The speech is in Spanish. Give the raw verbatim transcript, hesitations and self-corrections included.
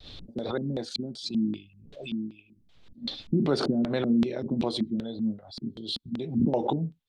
hacer remezclas y, y, y pues crear melodías, composiciones nuevas. Entonces, de un poco,